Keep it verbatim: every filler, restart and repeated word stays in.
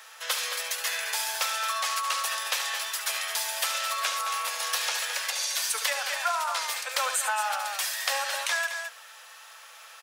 So get me wrong, I know it's hard.